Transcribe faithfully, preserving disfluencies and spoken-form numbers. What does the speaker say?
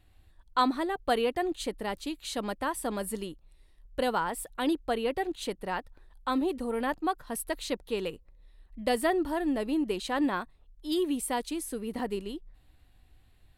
आम्हाला पर्यटन क्षेत्राची क्षमता समजली, प्रवास आणि पर्यटन क्षेत्रात आम्ही धोरणात्मक हस्तक्षेप केले, डझनभर नवीन देशांना ई व्हिसाची सुविधा दिली,